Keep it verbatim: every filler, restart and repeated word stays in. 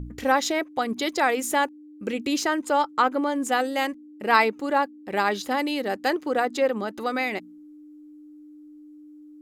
अठराशें पंचेचाळीसांत ब्रिटिशांचो आगमन जाल्ल्यान रायपूराक राजधानी रतनपूराचेर म्हत्व मेळ्ळें.